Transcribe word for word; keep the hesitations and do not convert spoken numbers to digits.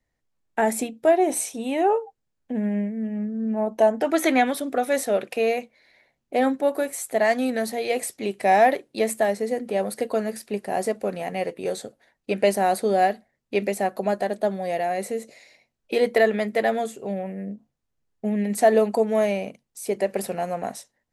Así parecido, mm, no tanto, pues teníamos un profesor que era un poco extraño y no sabía explicar y hasta a veces sentíamos que cuando explicaba se ponía nervioso y empezaba a sudar y empezaba como a tartamudear a veces y literalmente éramos un, un salón como de siete personas nomás.